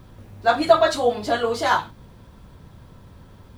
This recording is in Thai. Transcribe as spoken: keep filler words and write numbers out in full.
แล้วพี่ต้องประชุมฉันรู้ใช่ไหม